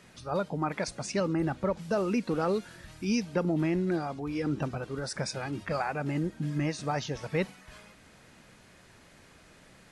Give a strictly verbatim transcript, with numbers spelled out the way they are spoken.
de la comarca, especialment a prop del litoral, i de moment avui amb temperatures que seran clarament més baixes. De fet,